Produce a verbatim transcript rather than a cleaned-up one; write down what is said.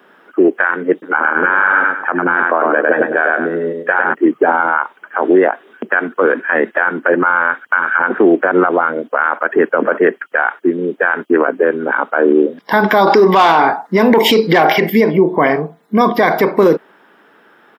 สู่การเฮ็ดนาทำนาก่อนแล้วก็มีการที่จะเข้าเวียกการเปิดให้การไปมาอาหารสู่กันระหว่างประเทศต่อประเทศจะมีการที่ว่าเดินหน้าไปท่านกล่าวตื่นว่ายังบ่คิดอยากเฮ็ดเวียกอยู่แขวงนอกจากจะเปิด